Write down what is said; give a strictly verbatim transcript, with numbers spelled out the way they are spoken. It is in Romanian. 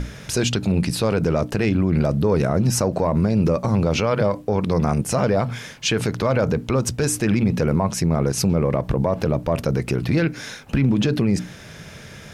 pedepsește cu închisoare de la trei luni la doi ani sau cu amendă angajarea, ordonanțarea și efectuarea de plăți peste limitele maxime ale sumelor aprobate la partea de cheltuieli prin bugetul